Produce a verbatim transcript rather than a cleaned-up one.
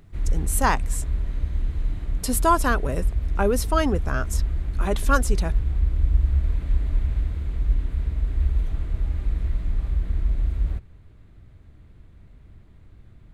in sex. To start out with, I was fine with that. I had fancied her.